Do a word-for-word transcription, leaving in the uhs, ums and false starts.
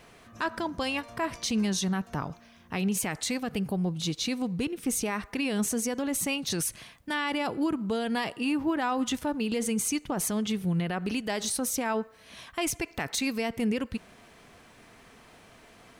A campanha Cartinhas de Natal. A iniciativa tem como objetivo beneficiar crianças e adolescentes na área urbana e rural de famílias em situação de vulnerabilidade social. A expectativa é atender o